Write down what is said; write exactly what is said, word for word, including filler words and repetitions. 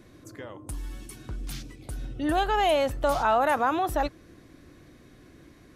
Let's go. Luego de esto, ahora vamos al